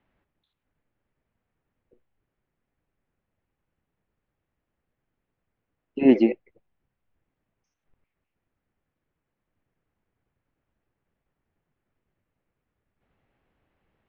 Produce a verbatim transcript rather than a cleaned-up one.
जी जी।